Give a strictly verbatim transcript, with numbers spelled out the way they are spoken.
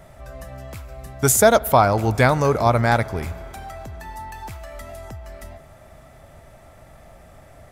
The setup file will download automatically.